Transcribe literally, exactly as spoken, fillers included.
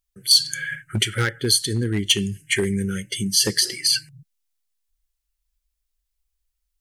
who practiced in the region during the nineteen sixties.